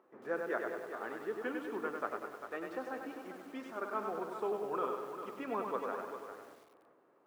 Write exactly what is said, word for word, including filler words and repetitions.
विद्यार्थी आहेत आणि जे फिल्म स्टुडंट्स आहेत त्यांच्यासाठी इफ्फी सारखा महोत्सव होणं किती महत्त्वाचं आहे?